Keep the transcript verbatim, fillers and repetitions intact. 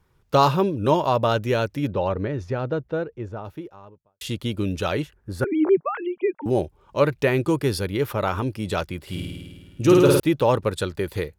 ताहम नौआबादियाती दौर में ज़्यादातर इज़ाफ़ी आबपाशी की गुंजाइश ज़मीनी पानी के कुओं और टैंकों के ज़रिए फ़राहम की जाती थी, जो दस्ती तौर पर चलते थे।